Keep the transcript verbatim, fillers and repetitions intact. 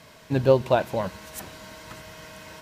in the build platform.